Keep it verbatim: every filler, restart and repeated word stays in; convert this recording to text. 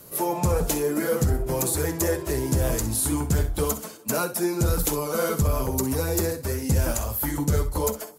For material repose, when you there is super. Nothing lasts forever. Oh yeah, yeah, yeah. I feel better.